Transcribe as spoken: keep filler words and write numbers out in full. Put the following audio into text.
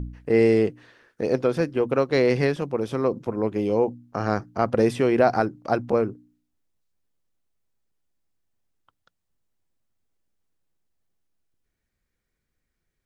Eh, e- entonces yo creo que es eso, por eso lo, por lo que yo ajá, aprecio ir a- al, al pueblo.